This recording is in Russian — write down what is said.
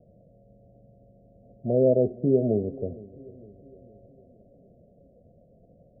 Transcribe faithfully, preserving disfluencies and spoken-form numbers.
Моя Россия музыка.